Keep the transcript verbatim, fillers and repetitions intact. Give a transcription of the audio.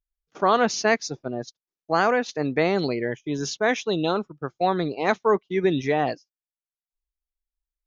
Prana saxophonist, flautist and bandleader, she is especially known for performing Afro-Cuban jazz.